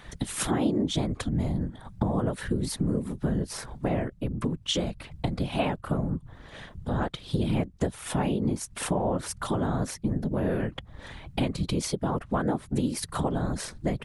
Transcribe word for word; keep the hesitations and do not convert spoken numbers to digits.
A fine gentleman, all of whose movables were a bootjack and a hair comb, but he had the finest false collars in the world, and it is about one of these collars that